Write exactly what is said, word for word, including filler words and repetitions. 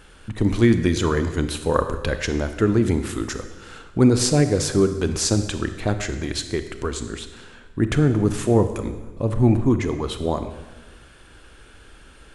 We completed these arrangements for our protection after leaving Phutra, when the Saigas who had been sent to recapture the escaped prisoners returned with four of them, of whom Huja was one.